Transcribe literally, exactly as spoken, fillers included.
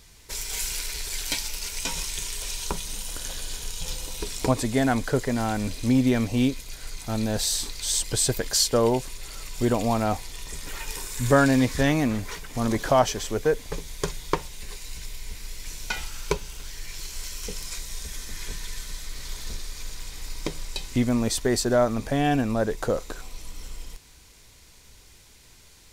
Once again, I'm cooking on medium heat on this specific stove. We don't want to burn anything and want to be cautious with it. Evenly space it out in the pan and let it cook.